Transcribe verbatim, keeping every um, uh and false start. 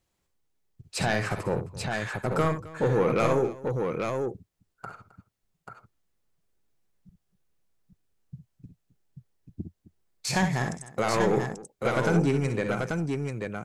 ใช่ครับผมใช่ครับแล้วก็ผมโอ้โหแล้วก็แล้วโอ้โหแล้วใช่ฮะเราใช่ฮะเราเราก็ต้องยิ้มอย่างเดียวเนาะเราก็ต้องยิ้มอย่างเดียวเนาะ